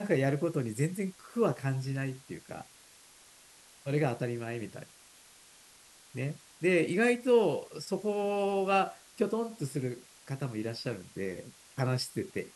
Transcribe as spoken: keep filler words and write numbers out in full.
かやることに全然苦は感じないっていうか、それが当たり前みたい。ね。で、意外とそこがきょとんとする方もいらっしゃるんで、話してて、